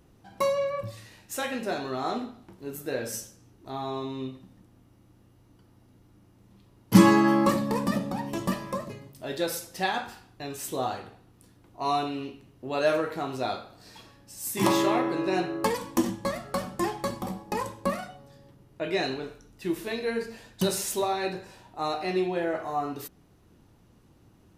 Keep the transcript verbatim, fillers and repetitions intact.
Second time around, it's this. Um, I just tap and slide on whatever comes out. C sharp, and then again with two fingers, just slide uh, anywhere on the